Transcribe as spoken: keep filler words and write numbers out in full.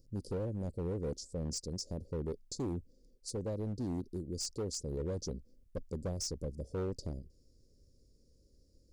Mikhail Makarovich, for instance, had heard it too, so that indeed it was scarcely a legend, but the gossip of the whole town.